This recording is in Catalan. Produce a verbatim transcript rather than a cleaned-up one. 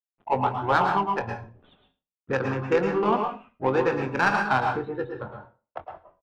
com a claus alternats, permetent-los poder emigrar a aquest estat.